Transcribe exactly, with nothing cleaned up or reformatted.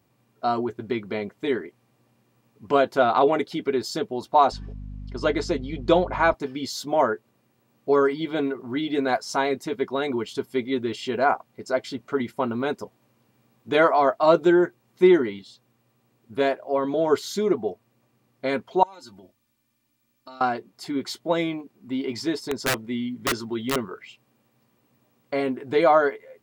uh, with the Big Bang Theory. But uh, I want to keep it as simple as possible. Because like I said, you don't have to be smart or even read in that scientific language to figure this shit out. It's actually pretty fundamental. There are other theories that are more suitable and plausible uh, to explain the existence of the visible universe. And they are